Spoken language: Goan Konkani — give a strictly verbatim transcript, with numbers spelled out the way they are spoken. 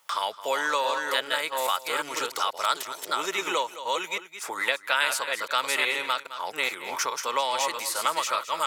हांव पडलो तेन्ना एक फातर म्हज्या धापरांत खोल रिगलो. हॉल गीत फुडल्या कांय सप्तकां मेरेन म्हाका हांव खेळूंक शकतलों अशें दिसना म्हाका.